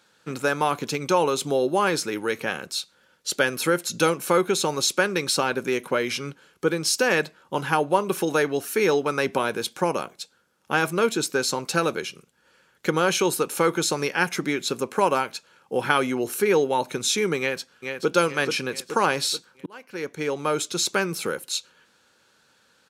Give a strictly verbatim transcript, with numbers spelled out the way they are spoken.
their marketing dollars more wisely, Rick adds. Spendthrifts don't focus on the spending side of the equation, but instead on how wonderful they will feel when they buy this product. I have noticed this on television. Commercials that focus on the attributes of the product, or how you will feel while consuming it, but don't mention its price, likely appeal most to spendthrifts.